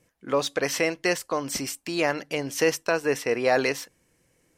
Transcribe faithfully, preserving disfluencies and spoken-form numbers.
Los presentes consistían en cestas de cereales.